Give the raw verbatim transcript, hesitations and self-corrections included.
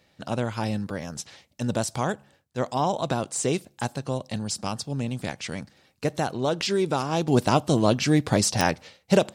other high-end brands. And the best part? They're all about safe, ethical, and responsible manufacturing. Get that luxury vibe without the luxury price tag. Hit up